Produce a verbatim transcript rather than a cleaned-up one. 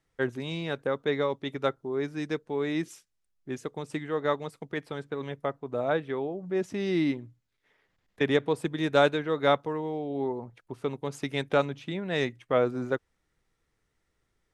até eu pegar o pique da coisa e depois ver se eu consigo jogar algumas competições pela minha faculdade ou ver se teria a possibilidade de eu jogar por, tipo, se eu não conseguir entrar no time, né? Tipo, às vezes